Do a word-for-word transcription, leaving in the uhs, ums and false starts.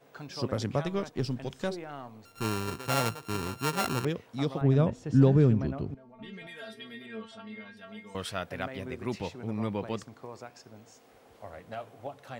súper simpáticos, y es un podcast que cada vez que llega lo veo, y ojo, cuidado, lo veo en YouTube. Bienvenidas, bienvenidos amigas y amigos a Terapia de Grupo, un nuevo podcast.